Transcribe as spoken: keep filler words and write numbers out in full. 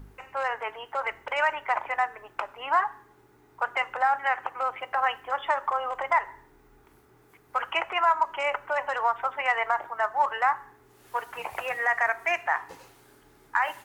del delito de prevaricación administrativa contemplado en el artículo doscientos veintiocho del Código Penal. ¿Por qué estimamos que esto es vergonzoso y además una burla? Porque si en la carpeta hay